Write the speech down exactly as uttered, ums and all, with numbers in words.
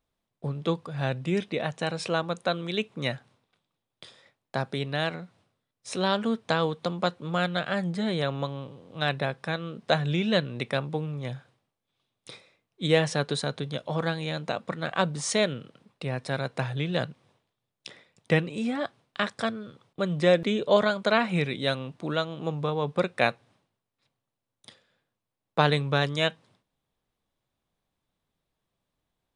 untuk hadir di acara selamatan miliknya. Tapi Nar selalu tahu tempat mana aja yang mengadakan tahlilan di kampungnya. Ia satu-satunya orang yang tak pernah absen di acara tahlilan. Dan ia akan menjadi orang terakhir yang pulang membawa berkat. Paling banyak